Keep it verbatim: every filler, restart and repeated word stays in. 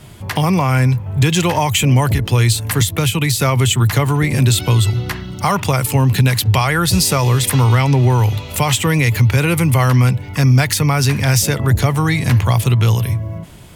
Online, digital auction marketplace for specialty salvage recovery and disposal. Our platform connects buyers and sellers from around the world, fostering a competitive environment and maximizing asset recovery and profitability.